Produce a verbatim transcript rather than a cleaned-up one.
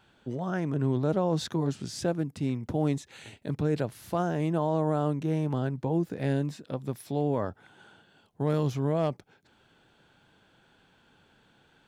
Lyman, who led all scores with seventeen points and played a fine all-around game on both ends of the floor. Royals were up